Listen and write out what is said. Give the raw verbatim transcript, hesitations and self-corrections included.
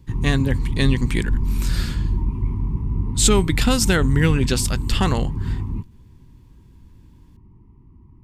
and, their, and your computer. So because they're merely just a tunnel,